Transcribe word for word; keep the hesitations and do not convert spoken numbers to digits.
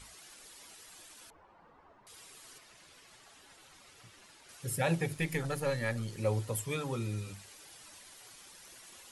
بس هل تفتكر مثلا يعني لو التصوير وال...